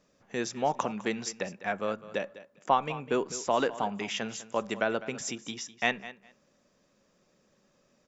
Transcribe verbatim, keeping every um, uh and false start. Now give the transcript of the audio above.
He is more convinced than ever that farming builds solid foundations for developing cities and